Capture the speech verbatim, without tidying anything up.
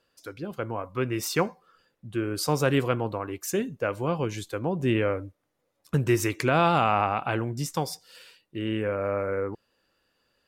bien vraiment à bon escient, de, sans aller vraiment dans l'excès, d'avoir justement des, euh, des éclats à, à longue distance. Et euh,